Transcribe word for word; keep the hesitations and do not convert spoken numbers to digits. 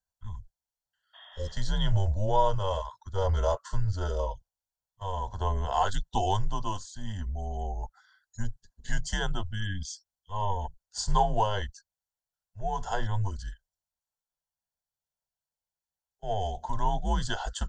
어, 어, 디즈니 뭐 모아나, 그 다음에 라푼젤, 어, 그 다음에 아직도 언더 더 씨, 뭐 뷰, 뷰티 앤 더 비스트, 어, 스노우 화이트, 뭐 다 이런 거지. 어, 그러고 이제 하츄